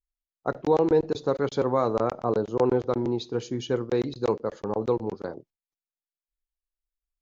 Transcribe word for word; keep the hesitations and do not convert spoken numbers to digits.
Actualment està reservada a les zones d'administració i serveis del personal del museu.